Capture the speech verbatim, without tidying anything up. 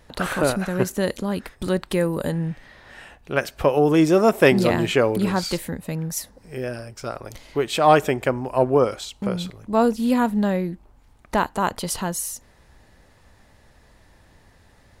dichotomy there is that, like, blood guilt and... Let's put all these other things yeah, on your shoulders. You have different things. Yeah, exactly. Which I think are, are worse, personally. Mm. Well, you have no... That, that just has...